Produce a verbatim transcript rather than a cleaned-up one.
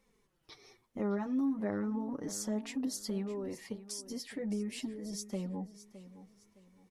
A random variable is said to be stable if its distribution is stable.